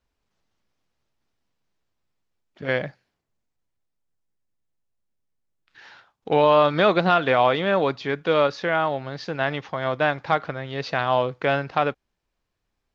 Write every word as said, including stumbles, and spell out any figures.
对。我没有跟他聊，因为我觉得虽然我们是男女朋友，但他可能也想要跟他的